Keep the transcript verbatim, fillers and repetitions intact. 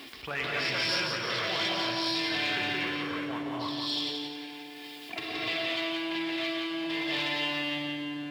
Playing